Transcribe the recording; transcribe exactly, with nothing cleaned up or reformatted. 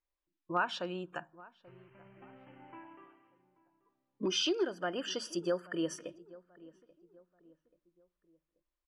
Ваша Вита. Мужчина, развалившись, сидел в кресле.